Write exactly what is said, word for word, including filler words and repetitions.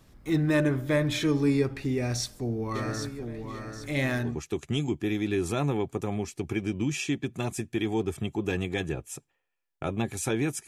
And then eventually a пи эс фор. пи эс фор. And... Что книгу перевели заново, потому что предыдущие пятнадцать переводов никуда не годятся. Однако советский